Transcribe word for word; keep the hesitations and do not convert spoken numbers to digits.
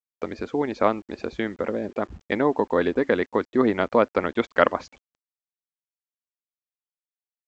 suunise andmises ümber veenda ja nõukogu oli tegelikult juhina toetanud just Kärmast.